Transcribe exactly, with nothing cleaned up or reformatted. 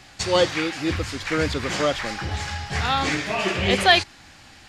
It's like your this experience as a freshman. Um, it's like